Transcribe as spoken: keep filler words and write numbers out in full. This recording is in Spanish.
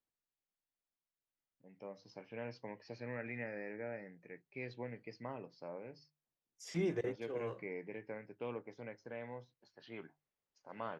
Entonces, al final es como que se hace una línea delgada entre qué es bueno y qué es malo, ¿sabes? Sí, de Entonces, yo creo hecho, que directamente todo lo que son extremos es terrible, está mal.